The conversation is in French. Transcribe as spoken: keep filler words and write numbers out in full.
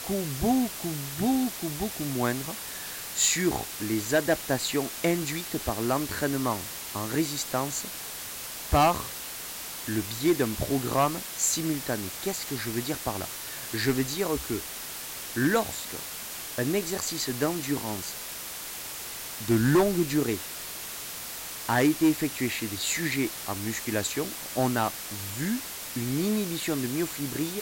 beaucoup, beaucoup, beaucoup moindre sur les adaptations induites par l'entraînement en résistance par le biais d'un programme simultané. Qu'est-ce que je veux dire par là? Je veux dire que lorsque un exercice d'endurance de longue durée a été effectué chez des sujets en musculation, on a vu une inhibition de myofibrille